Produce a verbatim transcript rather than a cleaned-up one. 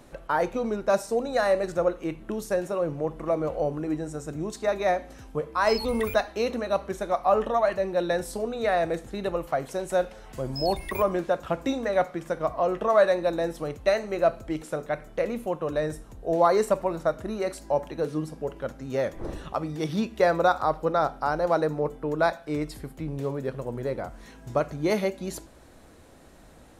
I Q मिलता है Soni I am x double eight to sensor, वही मोटोरोला में ओमनीविजन सेंसर यूज किया गया है। वही आई क्यू मिलता है एट मेगापिक्सल का ultra wide angle lens, Soni I am x three five five sensor. वही मोटोरोला मिलता है थर्टीन मेगापिक्सल का अल्ट्रा वाइड एंगल लेंस, वही टेन मेगापिक्सल का telephoto lens, O I S support के साथ three x optical zoom support करती है। अब यही कैमरा आपको ना आने वाले मोटोरोला एज फिफ्टी नियो में देखने को मिलेगा, बट यह है कि इस